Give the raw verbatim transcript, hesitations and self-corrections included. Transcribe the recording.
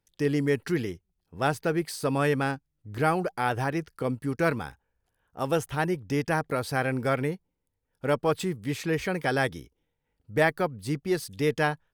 टेलिमेट्रीले वास्तविक समयमा ग्राउन्ड आधारित कम्प्युटरमा अवस्थानिक डेटा प्रसारण गर्ने र पछि विश्लेषणका लागि ब्याकअप जिपिएस डेटा